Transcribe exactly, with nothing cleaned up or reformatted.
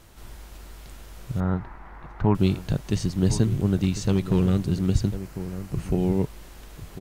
and told me that this is missing, one of these semicolons is missing before